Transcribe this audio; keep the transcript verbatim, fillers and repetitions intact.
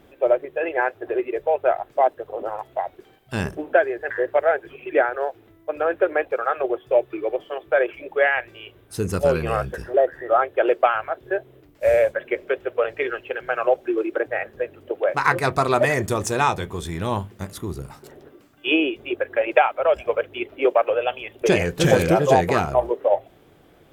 la cittadinanza deve dire cosa ha fatto e cosa non ha fatto. Eh. I deputati, ad esempio, del Parlamento siciliano fondamentalmente non hanno questo obbligo, possono stare cinque anni senza fare niente all'estero, anche alle Bahamas, eh, perché spesso e volentieri non c'è nemmeno l'obbligo di presenza in tutto questo. Ma anche al Parlamento, eh. al Senato è così, no? Eh, scusa. Sì, sì, per carità, però dico per dirti, io parlo della mia esperienza, certo, certo, cioè, non lo so.